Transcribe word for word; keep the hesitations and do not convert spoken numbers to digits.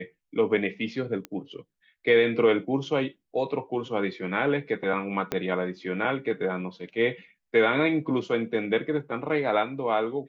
los beneficios del curso. Que dentro del curso hay otros cursos adicionales que te dan un material adicional, que te dan no sé qué, te dan incluso a entender que te están regalando algo